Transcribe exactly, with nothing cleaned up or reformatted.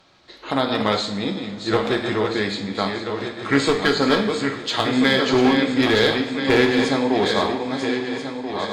하나님 말씀이 이렇게 기록되어 있습니다. 그리스도께서는 장래 좋은 일의 대지상으로 오사